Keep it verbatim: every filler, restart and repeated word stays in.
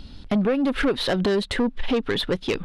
and bring the proofs of those two papers with you.